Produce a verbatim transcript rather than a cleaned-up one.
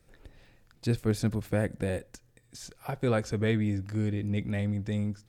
Just for the simple fact that I feel like SaBaby is good at nicknaming things.